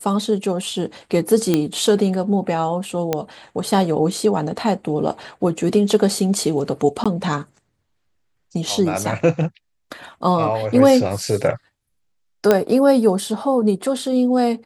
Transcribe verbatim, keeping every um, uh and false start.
方式就是给自己设定一个目标，说我我现在游戏玩的太多了，我决定这个星期我都不碰它。你好难啊！试一下。嗯，好，我会因为尝试的。对，因为有时候你就是因为